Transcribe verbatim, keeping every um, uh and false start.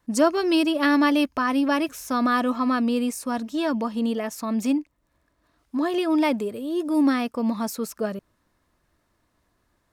जब मेरी आमाले पारिवारिक समारोहमा मेरी स्वर्गीय बहिनीलाई सम्झिन्, मैले उनलाई धेरै गुमाएको महसुस गरेँ।